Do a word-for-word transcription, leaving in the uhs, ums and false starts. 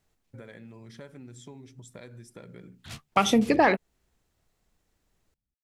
ده لانه شايف ان السوق مش مستعد يستقبله. عشان كده على